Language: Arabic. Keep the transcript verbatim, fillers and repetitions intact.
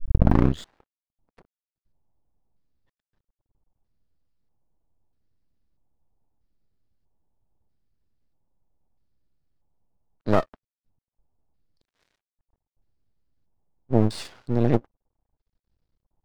لا ماشي نلعب.